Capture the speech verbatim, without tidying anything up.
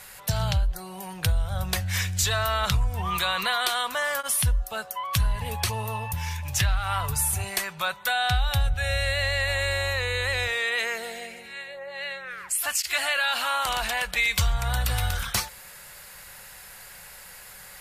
दूंगा मैं, चाहूंगा ना मैं उस पत्थर को, जा उसे बता दे सच कह रहा है दीवाना।